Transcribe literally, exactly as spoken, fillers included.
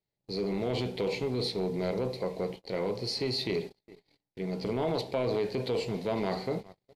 за да може точно да се отмерва това, което трябва да се изсвири. При метронома спазвайте точно два маха,